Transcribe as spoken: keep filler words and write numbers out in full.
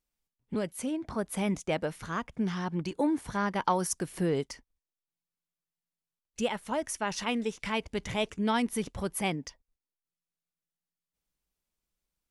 Nur zehn Prozent der Befragten haben die Umfrage ausgefüllt. Die Erfolgswahrscheinlichkeit beträgt neunzig Prozent.